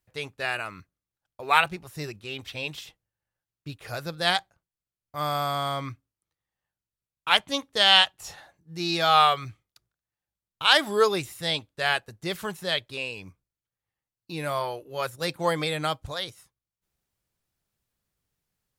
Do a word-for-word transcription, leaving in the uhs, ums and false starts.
I think that um a lot of people say the game changed because of that. Um, I think that the um, I really think that the difference of that game, you know, was Lake Orion made enough plays.